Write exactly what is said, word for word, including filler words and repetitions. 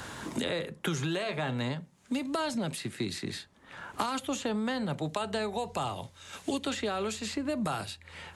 Ε, τους λέγανε μην πας να ψηφίσεις, άστο σε μένα που πάντα εγώ πάω, ούτως ή άλλως εσύ δεν πας.